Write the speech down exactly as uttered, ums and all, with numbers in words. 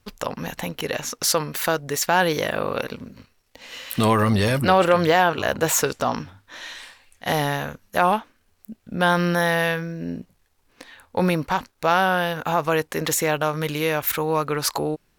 om, jag tänker det, som född i Sverige och norr om Gävle. Norr om Gävle dessutom. Eh, ja, men eh, och min pappa har varit intresserad av miljöfrågor och skog